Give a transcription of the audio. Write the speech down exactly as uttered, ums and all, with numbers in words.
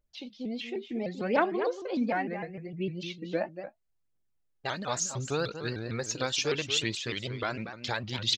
Çirkin bir mevzu. Yani bu nasıl engellenebilir bir ilişkide? Yani aslında e, mesela şöyle bir şey söyleyeyim. Ben kendi ilişkim